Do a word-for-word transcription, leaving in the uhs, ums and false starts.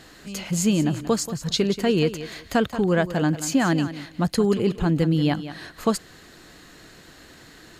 Tħżiena f'bosta faċilitajiet tal-kura tal-anzjani matul il-pandemija. Fost